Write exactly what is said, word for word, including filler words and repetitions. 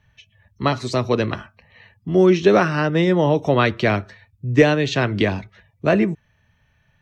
مخصوصا خود من. مژده به همه ماها کمک کرد، دمش هم گرم. ولی